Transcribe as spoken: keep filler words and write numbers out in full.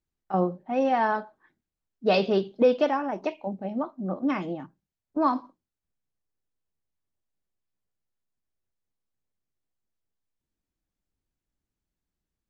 Ừ, thấy ờ, vậy thì đi cái đó là chắc cũng phải mất nửa ngày nhỉ, đúng không?